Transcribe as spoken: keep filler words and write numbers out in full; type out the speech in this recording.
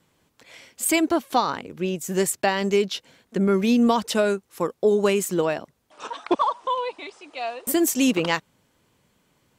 Semper Fi reads this bandage, the Marine motto for always loyal. Oh, here she goes. Since leaving